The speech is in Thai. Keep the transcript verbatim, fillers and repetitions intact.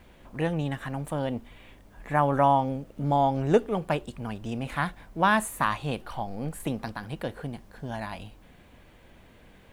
เรื่องนี้นะคะน้องเฟิร์นเราลองมองลึกลงไปอีกหน่อยดีไหมคะว่าสาเหตุของสิ่งต่างๆที่เกิดขึ้นเนี่ยคืออะไร